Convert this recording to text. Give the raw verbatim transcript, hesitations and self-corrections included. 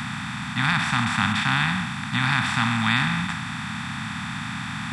You have some sunshine, you have some wind,